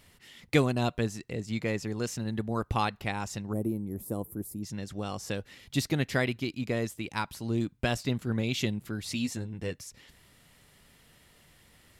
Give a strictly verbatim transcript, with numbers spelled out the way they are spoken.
going up as as you guys are listening to more podcasts and readying yourself for season as well. So just going to try to get you guys the absolute best information for season that's